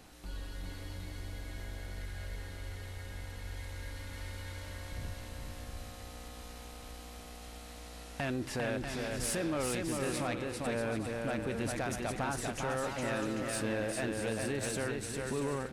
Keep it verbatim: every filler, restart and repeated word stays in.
And, uh, and uh, similarly to this, like, uh, like, like with this gas capacitor and, uh, and resistor, we were